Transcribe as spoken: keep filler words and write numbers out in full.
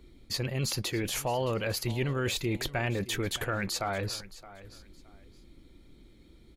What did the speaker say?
and institutes followed as the university expanded to its current size.